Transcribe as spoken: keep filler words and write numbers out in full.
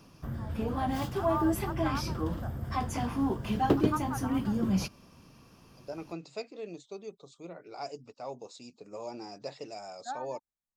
대화나 통화도 삼가하시고 하차 후 개방된 장소를 이용하시. ده انا كنت فاكر ان استوديو التصوير العائد بتاعه بسيط، اللي هو انا داخل اصور